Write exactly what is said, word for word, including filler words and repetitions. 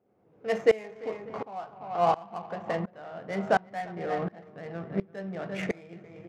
let's say food court or hawker centre then sometime they will have like you know return your trays